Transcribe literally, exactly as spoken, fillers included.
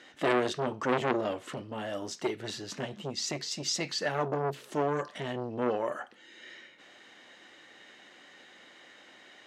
There Is No Greater Love from Miles Davis's nineteen sixty-six album Four and More.